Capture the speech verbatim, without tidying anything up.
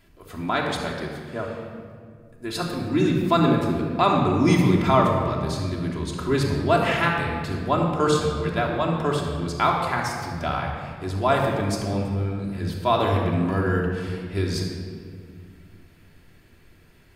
from my perspective, yeah. there's something really fundamentally, unbelievably powerful about this individual's charisma. What happened to one person where that one person who was outcast to die, his wife had been stolen from him, his father had been murdered, his